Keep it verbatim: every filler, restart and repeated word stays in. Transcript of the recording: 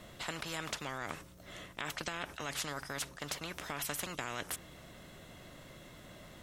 ten p.m. tomorrow. After that, election workers will continue processing ballots